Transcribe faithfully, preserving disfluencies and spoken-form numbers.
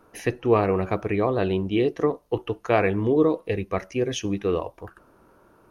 Effettuare una capriola all'indietro o toccare il muro e ripartire subito dopo.